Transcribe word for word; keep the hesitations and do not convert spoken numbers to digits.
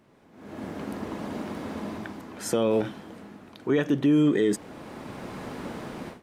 So what you have to do is